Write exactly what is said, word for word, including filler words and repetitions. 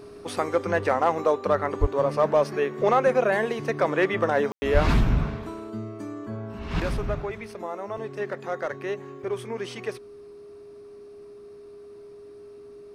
ਸੰਗਤ ਨੇ ਜਾਣਾ ਹੁੰਦਾ ਉੱਤਰਾਖੰਡ ਗੁਰਦੁਆਰਾ ਸਾਹਿਬ ਵਾਸਤੇ, ਉਹਨਾਂ ਦੇ ਫਿਰ ਰਹਿਣ ਲਈ ਇੱਥੇ ਕਮਰੇ ਵੀ ਬਣਾਏ ਹੋਏ ਆ। ਜਿਸ ਦਾ ਕੋਈ ਵੀ ਸਮਾਨ ਹੈ ਉਹਨਾਂ ਨੂੰ ਇੱਥੇ ਇਕੱਠਾ ਕਰਕੇ ਫਿਰ ਉਸ ਨੂੰ ਰਿਸ਼ੀਕੇਸ਼